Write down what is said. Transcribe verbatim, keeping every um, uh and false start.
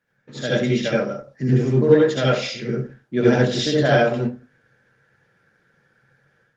said to each other, and if a bullet touched you, you had to sit out and